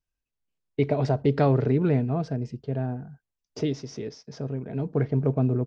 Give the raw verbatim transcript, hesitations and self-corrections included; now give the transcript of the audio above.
Pica, o sea, pica horrible, ¿no? O sea, ni siquiera... Sí, sí, sí, es, es horrible, ¿no? Por ejemplo, cuando lo